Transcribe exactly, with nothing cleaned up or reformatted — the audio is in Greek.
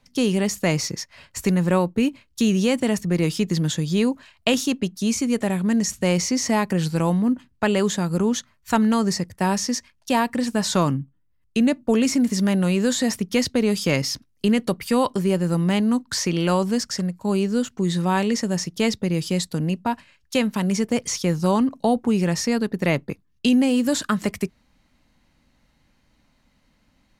και υγρές θέσεις. Στην Ευρώπη και ιδιαίτερα στην περιοχή της Μεσογείου έχει επικύσει διαταραγμένες θέσεις σε άκρες δρόμων, παλαιούς αγρούς, θαμνώδεις εκτάσεις και άκρες δασών. Είναι πολύ συνηθισμένο είδος σε αστικές περιοχές. Είναι το πιο διαδεδομένο ξυλώδες ξενικό είδος που εισβάλλει σε δασικές περιοχές των ΗΠΑ και εμφανίζεται σχεδόν όπου η υγρασία το επιτρέπει. Είναι είδος ανθεκτικό.